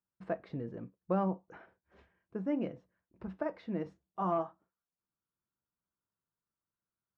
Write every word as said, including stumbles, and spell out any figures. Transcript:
perfectionism? Well, the thing is, perfectionists are